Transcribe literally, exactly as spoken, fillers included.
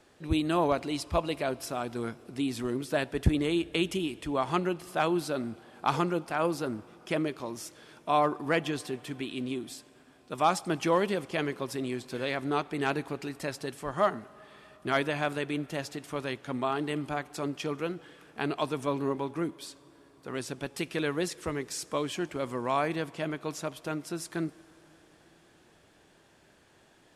We know, at least public outside the, these rooms, that between eighty to one hundred thousand one hundred thousand chemicals are registered to be in use. The vast majority of chemicals in use today have not been adequately tested for harm. Neither have they been tested for their combined impacts on children and other vulnerable groups. There is a particular risk from exposure to a variety of chemical substances con-